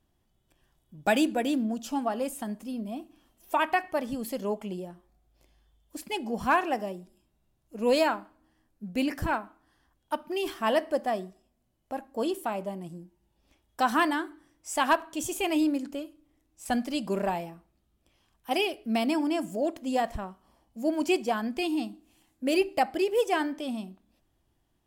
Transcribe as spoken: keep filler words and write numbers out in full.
बड़ी बड़ी मूंछों वाले संतरी ने फाटक पर ही उसे रोक लिया। उसने गुहार लगाई, रोया, बिलखा, अपनी हालत बताई, पर कोई फायदा नहीं। कहा ना साहब किसी से नहीं मिलते। संतरी गुर्राया। अरे मैंने उन्हें वोट दिया था, वो मुझे जानते हैं, मेरी टपरी भी जानते हैं।